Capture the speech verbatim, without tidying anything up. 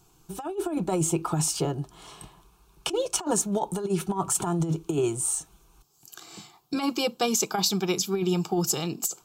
Very, very basic question. Can you tell us what the Leaf Marque Standard is? Maybe a basic question, but it's really important.